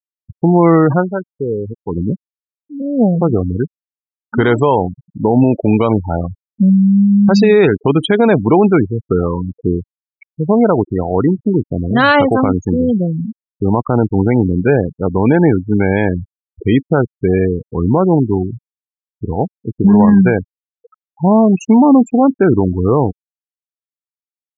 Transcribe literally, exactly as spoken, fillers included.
스물한 살 때 했거든요. 오. 첫 연애를. 그래서 너무 공감이 가요. 음. 사실 저도 최근에 물어본 적이 있었어요. 그 혜성이라고 되게 어린 친구 있잖아요. 아, 작곡하는 친구. 네. 음악하는 동생이 있는데, 야 너네는 요즘에 데이트할 때 얼마 정도 들어? 이렇게 물어봤는데 음. 한 십만 원 초반대 이런 거예요.